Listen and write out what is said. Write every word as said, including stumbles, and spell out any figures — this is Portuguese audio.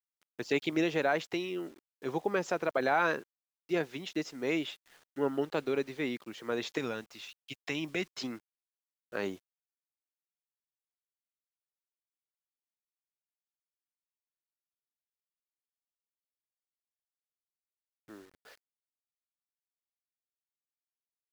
Eu sei que em Minas Gerais tem um... Eu vou começar a trabalhar dia vinte desse mês numa montadora de veículos chamada Stellantis, que tem Betim aí. Hum.